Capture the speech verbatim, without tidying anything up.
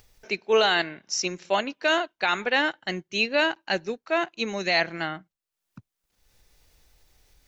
S'articula en simfònica, cambra, antiga, educa i moderna.